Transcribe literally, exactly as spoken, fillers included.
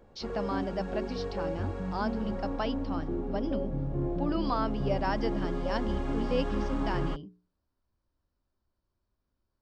ಶತಮಾನದ ಪ್ರತಿಷ್ಠಾನ ಆಧುನಿಕ ಪೈಥಾನ್ ವನ್ನು ಪುಳುಮಾವಿಯ ರಾಜಧಾನಿಯಾಗಿ ಉಲ್ಲೇಖಿಸುತ್ತಾನೆ.